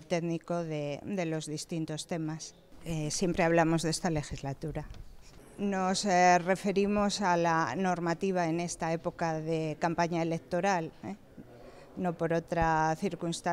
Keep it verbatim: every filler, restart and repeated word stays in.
técnico de, de los distintos temas. Eh, siempre hablamos de esta legislatura. Nos eh, referimos a la normativa en esta época de campaña electoral, ¿eh? No por otra circunstancia.